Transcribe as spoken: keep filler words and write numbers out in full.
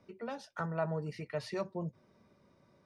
compatibles amb la modificació puntual.